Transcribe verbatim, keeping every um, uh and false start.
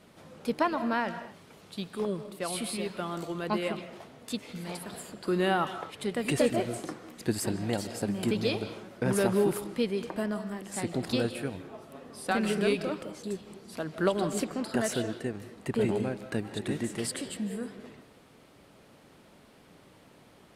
T'es pas normal. Petit con, te faire enculer par un dromadaire. Enculé. Petite merde. Connard. Je te t'as vu ta tête? Espèce de sale merde, sale gay de merde. Ou la gaufre. Pédé. Pas normal. C'est contre nature. Sale gay. Sale plante. C'est contre nature. Personne ne t'aime. T'es pas normal. Ta vie, ta tête. Qu'est-ce que tu me veux?